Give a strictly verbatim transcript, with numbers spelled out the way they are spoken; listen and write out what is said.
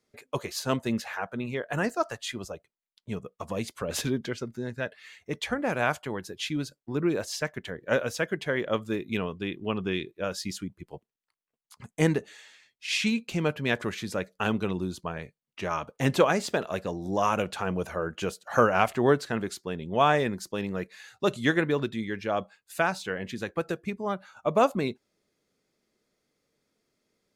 okay, something's happening here. And I thought that she was like, you know, a vice president or something like that. It turned out afterwards that she was literally a secretary, a, a secretary of the, you know, the one of the uh, C-suite people. And she came up to me afterwards. She's like, I'm going to lose my job. And so I spent like a lot of time with her, just her afterwards, kind of explaining why and explaining like, look, you're going to be able to do your job faster. And she's like, but the people on above me,